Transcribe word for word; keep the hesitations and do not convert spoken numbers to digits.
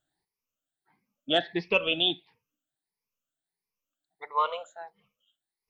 Yes, Mister Vineet. Good morning, sir.